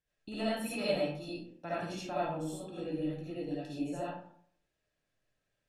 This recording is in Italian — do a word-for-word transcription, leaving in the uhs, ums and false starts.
I Lanzichenecchi partecipavano sotto le direttive della Chiesa